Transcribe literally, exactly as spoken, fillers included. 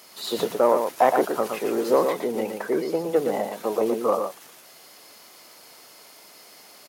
to develop agriculture resulted in an increasing demand for labor.